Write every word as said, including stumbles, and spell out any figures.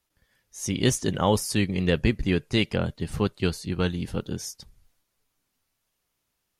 Sie ist in Auszügen in der Bibliotheca de Photios überliefert ist.